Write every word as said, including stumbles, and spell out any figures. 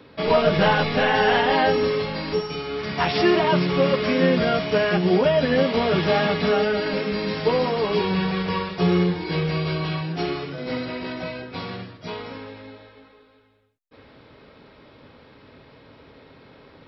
Was I fast? I should have spoken up back when it was our time. Oh.